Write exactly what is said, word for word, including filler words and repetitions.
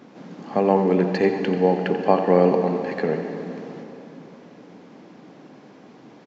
How long will it take to walk to Park Royal on Pickering?